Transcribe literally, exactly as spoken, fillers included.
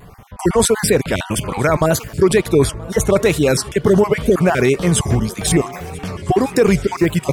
Conoce de cerca los programas, proyectos y estrategias que promueve CONARE en su jurisdicción. Por un territorio equitativo